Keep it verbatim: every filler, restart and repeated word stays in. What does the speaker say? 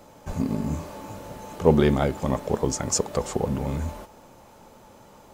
problémájuk van, akkor hozzánk szoktak fordulni.